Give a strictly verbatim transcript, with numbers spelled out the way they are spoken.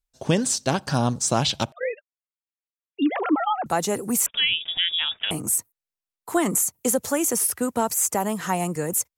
quince.com slash upgrade. Budget, we things. Quince is a place to scoop up stunning high-end goods